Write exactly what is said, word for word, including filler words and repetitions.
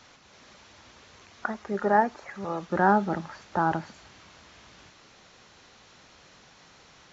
Как играть в Бравл Старс?